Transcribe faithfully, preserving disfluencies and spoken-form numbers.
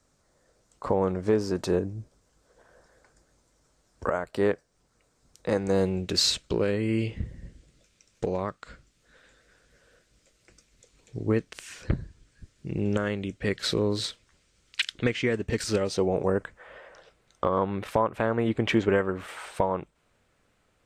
colon visited bracket, and then display block width ninety pixels. Make sure you add the pixels or else it won't work. Um, font family, you can choose whatever font